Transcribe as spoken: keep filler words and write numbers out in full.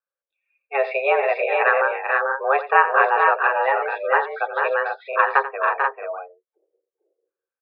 El siguiente diagrama muestra a las localidades más próximas a Tazewell.